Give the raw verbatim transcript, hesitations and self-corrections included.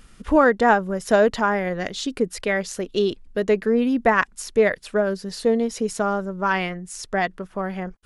The poor dove was so tired that she could scarcely eat, but the greedy bat's spirits rose as soon as he saw the viands spread before him.